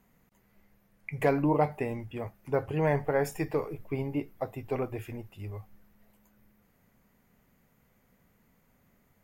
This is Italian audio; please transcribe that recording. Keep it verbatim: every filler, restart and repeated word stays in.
Gallura Tempio, dapprima in prestito e quindi a titolo definitivo.